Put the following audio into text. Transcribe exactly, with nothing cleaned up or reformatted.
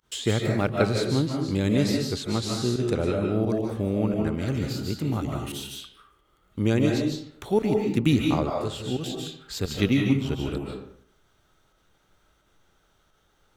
صحت مرکزس منٛز میٲنس قسمس سۭتۍ رلن وول خون نہٕ میلنہٕ سۭتۍ مایوس۔ میٲنس فوری طبی حالتس اوس سرجری ہُند ضرورت۔